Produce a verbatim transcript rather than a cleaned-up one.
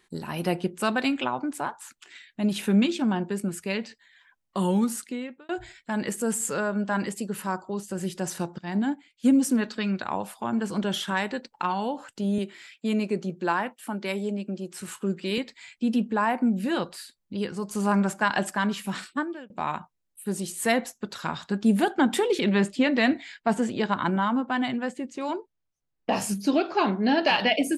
Leider gibt es aber den Glaubenssatz, wenn ich für mich und mein Business Geld ausgebe, dann ist das, ähm, dann ist die Gefahr groß, dass ich das verbrenne. Hier müssen wir dringend aufräumen. Das unterscheidet auch diejenige, die bleibt, von derjenigen, die zu früh geht. Die, die bleiben wird, die sozusagen das gar, als gar nicht verhandelbar für sich selbst betrachtet, die wird natürlich investieren, denn was ist ihre Annahme bei einer Investition? Dass es zurückkommt, ne? Da, da ist es